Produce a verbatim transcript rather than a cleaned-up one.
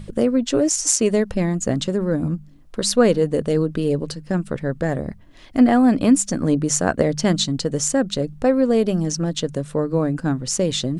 They rejoiced to see their parents enter the room, persuaded that they would be able to comfort her better, and Ellen instantly besought their attention to the subject by relating as much of the foregoing conversation